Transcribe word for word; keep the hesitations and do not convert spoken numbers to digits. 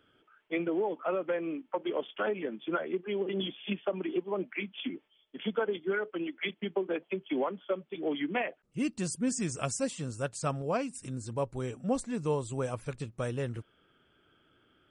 in the world other than probably Australians. You know, everywhere you see somebody, everyone greets you. If you go to Europe and you greet people, they think you want something or you're mad. He dismisses assertions that some whites in Zimbabwe, mostly those who were affected by land